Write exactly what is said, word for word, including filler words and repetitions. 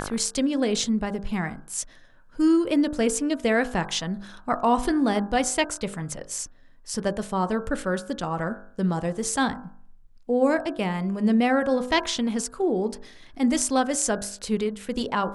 through stimulation by the parents, who, in the placing of their affection, are often led by sex differences, so that the father prefers the daughter, the mother the son. Or again, when the marital affection has cooled, and this love is substituted for the outward